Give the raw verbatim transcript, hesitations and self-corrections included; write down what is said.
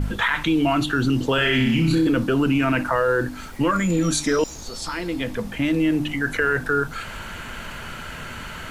attacking monsters in play, using an ability on a card, learning new skills, assigning a companion to your character.